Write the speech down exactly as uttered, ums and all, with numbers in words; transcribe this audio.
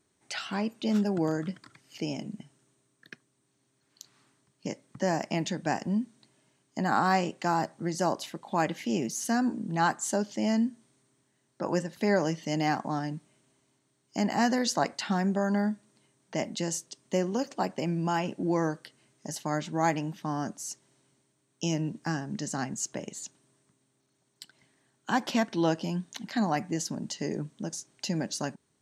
typed in the word thin. Hit the enter button, and I got results for quite a few. Some not so thin, but with a fairly thin outline. And others, like Time Burner, that just, they looked like they might work as far as writing fonts in um, Design Space. I kept looking. I kind of like this one too. Looks too much like